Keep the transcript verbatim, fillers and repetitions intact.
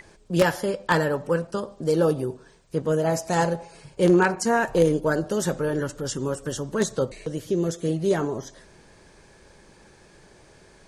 viaje al aeropuerto de Loiu, que podrá estar en marcha en cuanto se aprueben los próximos presupuestos. Dijimos que iríamos